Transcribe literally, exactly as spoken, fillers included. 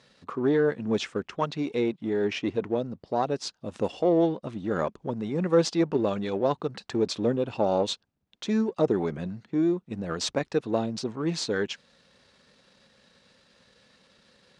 a career in which for twenty-eight years she had won the plaudits of the whole of Europe when the University of Bologna welcomed to its learned halls two other women who, in their respective lines of research,